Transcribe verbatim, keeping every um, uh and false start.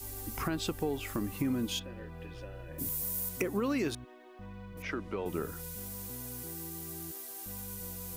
Principles from Human-Centered Design. It really is a culture builder.